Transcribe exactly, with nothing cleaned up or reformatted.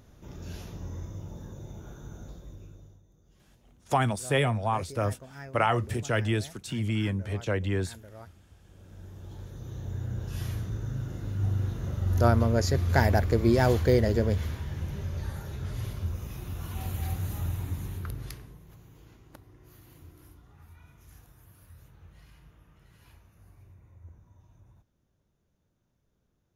final say on a lot of stuff, but I would pitch ideas for T V and pitch ideas. Rồi mọi người sẽ cài đặt cái ví a o ca này cho mình.